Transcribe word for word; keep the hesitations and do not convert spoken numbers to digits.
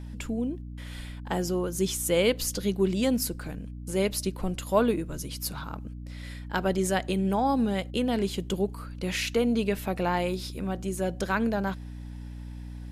tun, also sich selbst regulieren zu können, selbst die Kontrolle über sich zu haben. Aber dieser enorme innerliche Druck, der ständige Vergleich, immer dieser Drang danach,